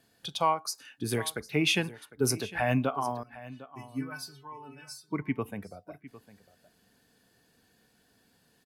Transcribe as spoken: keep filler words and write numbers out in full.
to talks? Is there expectation? Does it depend on the U S's role in this? What do people think about that?